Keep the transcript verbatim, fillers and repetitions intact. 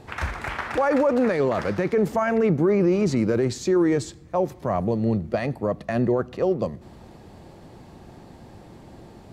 Why wouldn't they love it? They can finally breathe easy that a serious health problem won't bankrupt and or kill them.